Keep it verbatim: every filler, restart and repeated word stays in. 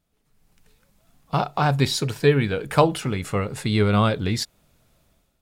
I, I have this sort of theory that culturally, for for you and I at least,